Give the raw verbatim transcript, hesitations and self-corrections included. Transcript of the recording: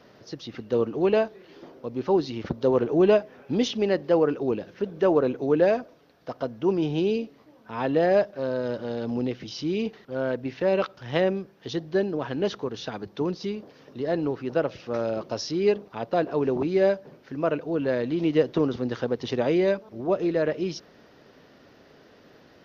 السبسي في الدورة الأولى، وبفوزه في الدورة الأولى، مش من الدورة الأولى، في الدورة الأولى تقدمه على منافسيه بفارق هام جدا. ونحن نشكر الشعب التونسي لأنه في ظرف قصير أعطى الأولوية في المرة الأولى لنداء تونس في الانتخابات التشريعية وإلى رئيس